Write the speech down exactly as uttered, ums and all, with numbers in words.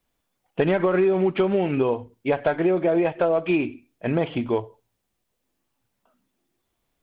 Tenía corrido mucho mundo y hasta creo que había estado aquí, en México.